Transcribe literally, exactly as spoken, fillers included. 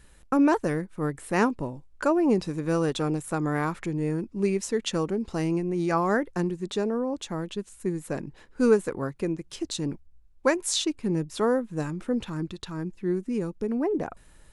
A mother, for example, going into the village on a summer afternoon, leaves her children playing in the yard under the general charge of Susan, who is at work in the kitchen, whence she can observe them from time to time through the open window.